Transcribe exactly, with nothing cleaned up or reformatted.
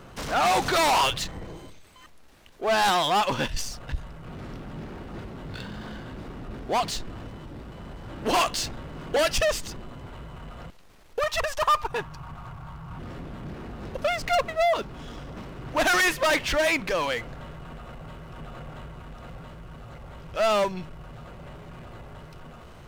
Oh God! Well, that was... What? What? What just... What just happened? What is going on? Where is my train going? Um...